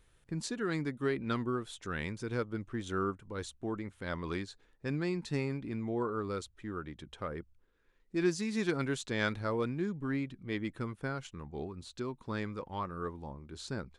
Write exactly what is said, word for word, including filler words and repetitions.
Considering the great number of strains that have been preserved by sporting families and maintained in more or less purity to type, it is easy to understand how a new breed may become fashionable and still claim the honor of long descent.